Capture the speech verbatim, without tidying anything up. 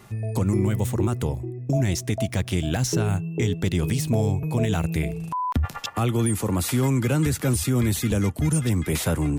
Con un nuevo formato, una estética que enlaza el periodismo con el arte. Algo de información, grandes canciones y la locura de empezar un